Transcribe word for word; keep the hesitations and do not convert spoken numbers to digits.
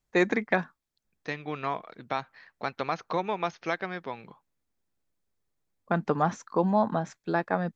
tétrica. Tengo uno, va, cuanto más como, más flaca me pongo. Cuanto más como, más flaca me